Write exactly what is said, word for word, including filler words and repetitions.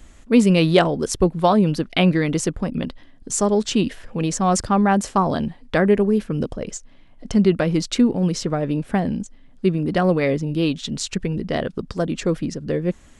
Raising a yell that spoke volumes of anger and disappointment, the subtle chief, when he saw his comrades fallen, darted away from the place, attended by his two only surviving friends, leaving the Delawares engaged in stripping the dead of the bloody trophies of their victims.